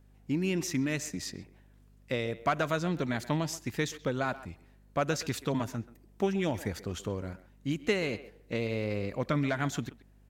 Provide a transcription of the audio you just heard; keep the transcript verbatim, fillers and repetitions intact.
είναι η ενσυναίσθηση. Ε, πάντα βάζαμε τον εαυτό μας στη θέση του πελάτη. Πάντα σκεφτόμασταν πώς νιώθει αυτός τώρα. Είτε ε, όταν μιλάγαμε στο